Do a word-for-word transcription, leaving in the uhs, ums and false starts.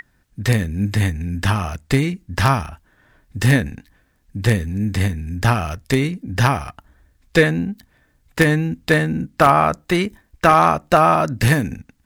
धिन धिन धा ते धा, धिन धिन धिन धा ते धा, तिन तिन तिन ता ते ता ता धिन।